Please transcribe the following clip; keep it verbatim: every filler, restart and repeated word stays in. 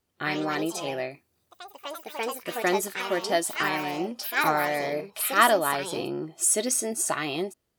I'm Lonnie Taylor. The Friends of, the Friends of Cortez Island are catalyzing citizen science